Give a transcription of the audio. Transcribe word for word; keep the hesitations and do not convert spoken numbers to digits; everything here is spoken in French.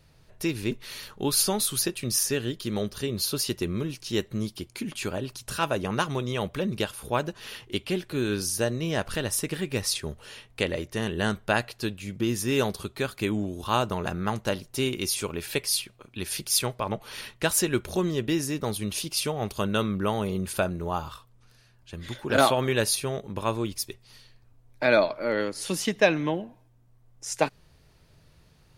T V, au sens où c'est une série qui montrait une société multiethnique et culturelle qui travaille en harmonie en pleine guerre froide et quelques années après la ségrégation. Quel a été l'impact du baiser entre Kirk et Uhura dans la mentalité et sur les, fictions, les fictions, pardon, car c'est le premier baiser dans une fiction entre un homme blanc et une femme noire. J'aime beaucoup la alors, formulation, bravo X P. Alors, euh, sociétalement, Star